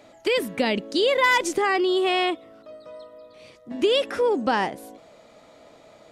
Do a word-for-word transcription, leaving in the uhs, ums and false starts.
छत्तीसगढ़ की राजधानी है। देखो बस